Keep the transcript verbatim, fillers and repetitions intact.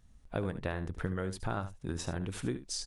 I went down the primrose path to the sound of flutes.